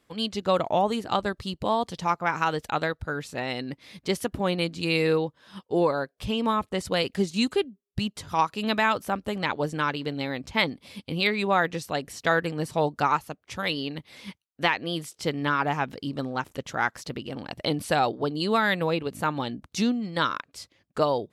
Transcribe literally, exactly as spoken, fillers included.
need to go to all these other people to talk about how this other person disappointed you or came off this way, because you could be talking about something that was not even their intent. And here you are just like starting this whole gossip train that needs to not have even left the tracks to begin with. And so when you are annoyed with someone, do not go